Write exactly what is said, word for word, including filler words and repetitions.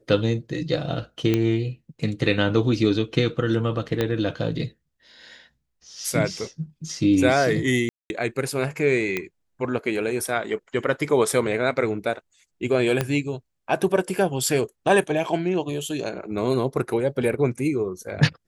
Exactamente, ya que entrenando juicioso, ¿qué problemas va a querer en la calle? Sí, Exacto. O sí, sea, sí. y hay personas que, por lo que yo le digo, o sea, yo, yo practico boxeo, me llegan a preguntar, y cuando yo les digo, ah, tú practicas boxeo, dale, pelea conmigo, que yo soy, ah, no, no, porque voy a pelear contigo, o sea.